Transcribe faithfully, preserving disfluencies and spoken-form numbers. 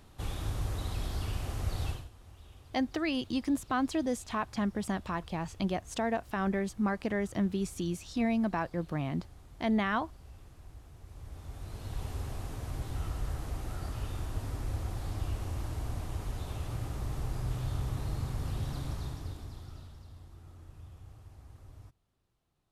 And three, you can sponsor this Top ten percent podcast and get startup founders, marketers, and V Cs hearing about your brand. And now,